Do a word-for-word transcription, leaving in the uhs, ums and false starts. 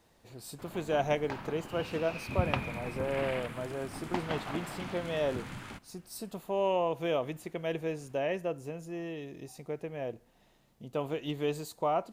Se tu fizer a regra de três, tu vai chegar nesses quarenta, mas é, mas é simplesmente vinte e cinco mililitros. Se, se tu for ver, ó, vinte e cinco mililitros vezes dez dá duzentos e cinquenta mililitros. Então, e vezes quatro,